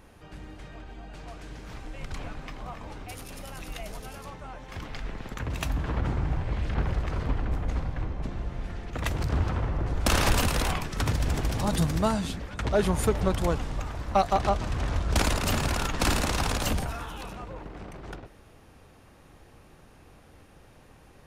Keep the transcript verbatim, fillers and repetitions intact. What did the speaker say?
Ah dommage. Ah ils ont fuck ma tourelle. Ah ah ah.